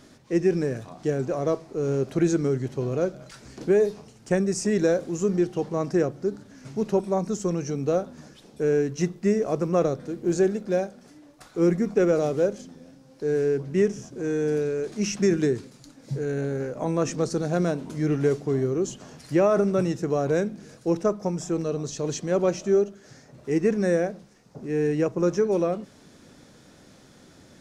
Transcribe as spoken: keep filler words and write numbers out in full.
Edirne'ye geldi Arap e, Turizm Örgütü olarak ve kendisiyle uzun bir toplantı yaptık. Bu toplantı sonucunda e, ciddi adımlar attık. Özellikle örgütle beraber e, bir e, işbirliği e, anlaşmasını hemen yürürlüğe koyuyoruz. Yarından itibaren ortak komisyonlarımız çalışmaya başlıyor. Edirne'ye e, yapılacak olan